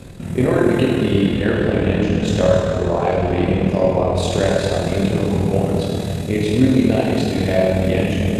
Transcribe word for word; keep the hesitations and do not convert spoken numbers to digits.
In order to get the airplane engine to start reliably and with a lot of stress on the internal components, it's really nice to have the engine